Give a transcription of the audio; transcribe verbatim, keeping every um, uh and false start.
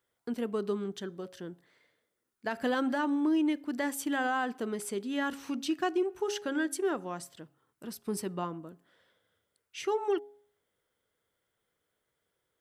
întrebă domnul cel bătrân. Dacă l-am dat mâine cu Deasila la altă meserie, ar fugi ca din pușcă înălțimea voastră, răspunse Bumble. Și omul